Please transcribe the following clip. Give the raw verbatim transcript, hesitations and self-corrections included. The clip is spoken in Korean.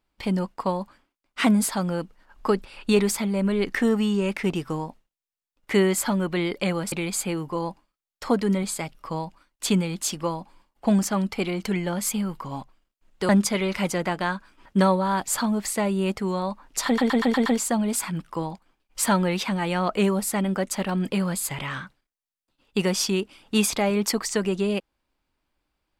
앞에 놓고 한 성읍 곧 예루살렘을 그 위에 그리고 그 성읍을 에워를 세우고 토둔을 쌓고 진을 치고 공성퇴를 둘러 세우고 또 전철을 가져다가 너와 성읍 사이에 두어 철철철성을 삼고 성을 향하여 에워싸는 것처럼 에워싸라. 이것이 이스라엘 족속에게